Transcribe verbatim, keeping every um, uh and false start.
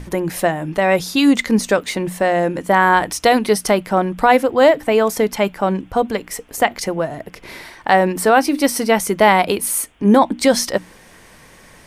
building firm. They're a huge construction firm that don't just take on private work, they also take on public sector work. Um, so as you've just suggested there, it's not just a